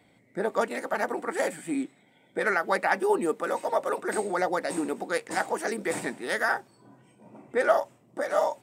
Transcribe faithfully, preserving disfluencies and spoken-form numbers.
Pero que tiene que pasar por un proceso, sí. Pero la Guaita Junior, pero ¿cómo por un proceso como la Guaita Junior? Porque la cosa limpia que se entrega. Pero, pero...